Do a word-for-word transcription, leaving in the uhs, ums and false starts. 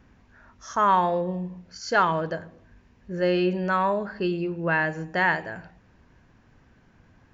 How should they know he was dead?